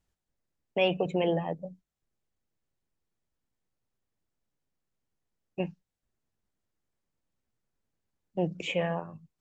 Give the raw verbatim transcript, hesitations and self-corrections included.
नहीं कुछ मिल रहा है तो। हम्म, अच्छा।